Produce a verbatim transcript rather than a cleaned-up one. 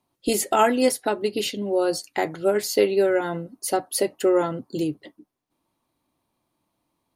His earliest publication was "Adversario Subsectorum lib".